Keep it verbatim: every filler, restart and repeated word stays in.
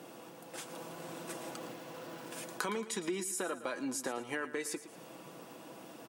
Coming to these set of buttons down here, basic